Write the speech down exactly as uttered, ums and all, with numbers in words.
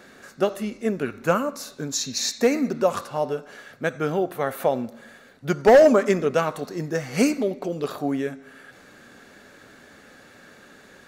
dat die inderdaad een systeem bedacht hadden met behulp waarvan de bomen inderdaad tot in de hemel konden groeien.